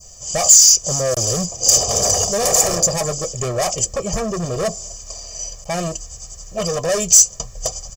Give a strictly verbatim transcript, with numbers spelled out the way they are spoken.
That's a mole in. The next thing to have a do at is put your hand in the middle and wiggle the blades